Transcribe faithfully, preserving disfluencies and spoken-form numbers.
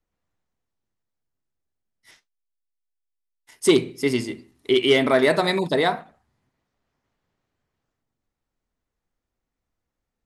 Sí, sí, sí, sí. Y, y en realidad también me gustaría...